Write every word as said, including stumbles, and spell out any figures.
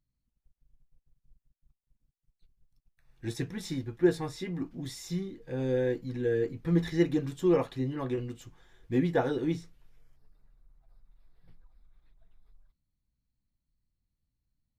Je sais plus s'il peut plus être sensible ou si euh, il, euh, il peut maîtriser le genjutsu alors qu'il est nul en genjutsu. Mais oui, t'as raison, oui.